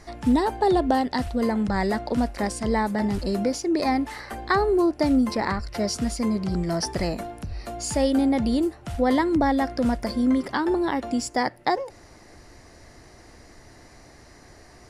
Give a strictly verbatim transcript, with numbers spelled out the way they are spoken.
Napalaban at walang balak umatras sa laban ng A B S C B N ang multimedia actress na si Nadine Lostre. Say ni Nadine, walang balak tumatahimik ang mga artista at